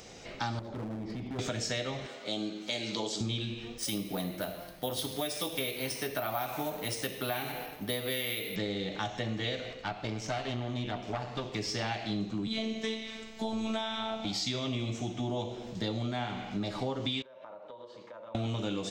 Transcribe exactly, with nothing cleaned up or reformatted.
a nuestro municipio fresero en el dos mil cincuenta. Por supuesto que este trabajo, este plan debe de atender a pensar en un Irapuato que sea incluyente, con una visión y un futuro de una mejor vida para todos y cada uno de los